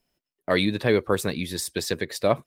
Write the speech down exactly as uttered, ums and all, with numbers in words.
are you the type of person that uses specific stuff?